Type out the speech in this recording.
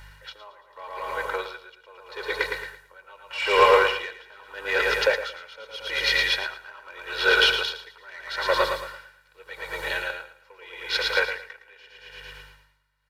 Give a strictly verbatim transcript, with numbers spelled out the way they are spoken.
economic problem because it is polytypic. We're not sure as yet how many of the taxa or subspecies, how, how many deserve specific rank. Some of them living in a fully synthetic